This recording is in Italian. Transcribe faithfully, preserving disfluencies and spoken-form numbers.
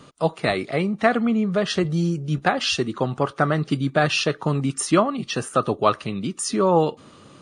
Ok, e in termini invece di, di pesce, di comportamenti di pesce e condizioni, c'è stato qualche indizio?